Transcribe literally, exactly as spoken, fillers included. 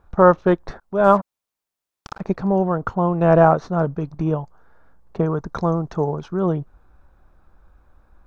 perfect. Well, I could come over and clone that out. It's not a big deal. Okay, with the clone tool, it's really